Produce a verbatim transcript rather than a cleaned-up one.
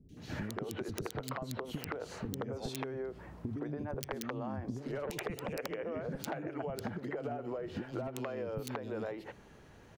It's, it's a constant stress. Because you, you, we didn't have to pay for lines. Yeah, okay. I didn't want to, because that's my, that's my uh, thing that I